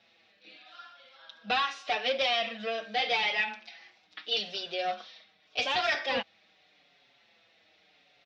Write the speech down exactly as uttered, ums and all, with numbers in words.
Basta veder, vedere il video e soprattutto